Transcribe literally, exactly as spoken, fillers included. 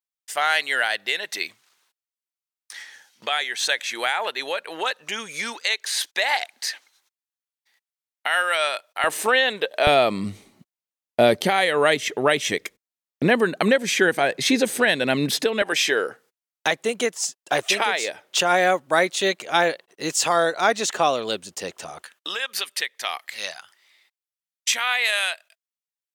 define your identity by your sexuality, what what do you expect? Our uh, our friend um, uh, Kaya Reichik, I'm never I'm never sure if I she's a friend, and I'm still never sure. I think it's I think Chaya. it's Chaya Reichik. I it's hard. I just call her Libs of TikTok. Libs of TikTok. Yeah. Chaya